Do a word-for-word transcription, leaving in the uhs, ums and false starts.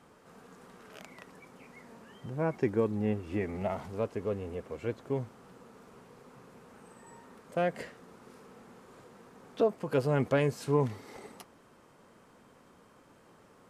Dwa tygodnie ziemna, dwa tygodnie niepożytku. Tak, to pokazałem Państwu